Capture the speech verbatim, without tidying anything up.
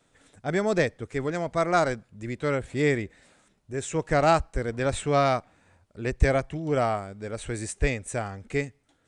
Abbiamo detto che vogliamo parlare di Vittorio Alfieri, del suo carattere, della sua letteratura, della sua esistenza anche,